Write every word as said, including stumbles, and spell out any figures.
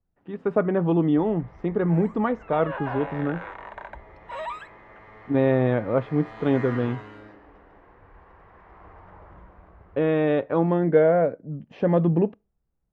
Que você sabe, né? Volume um sempre é muito mais caro que os outros, né? É, eu acho muito estranho também. É, é um mangá chamado Blue,